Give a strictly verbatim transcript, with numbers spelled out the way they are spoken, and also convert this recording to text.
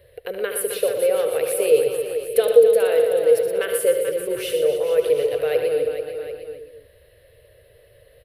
a massive shot in the arm by saying, double down on this massive emotional argument about, you know,